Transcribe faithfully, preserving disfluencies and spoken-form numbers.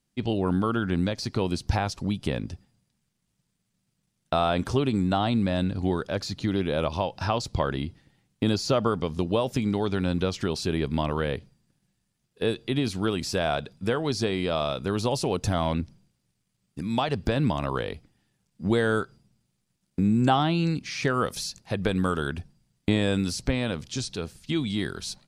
people were murdered in Mexico this past weekend, uh, including nine men who were executed at a ho- house party in a suburb of the wealthy northern industrial city of Monterrey. It, it is really sad. There was a uh, there was also a town, it might have been Monterrey, where nine sheriffs had been murdered in the span of just a few years.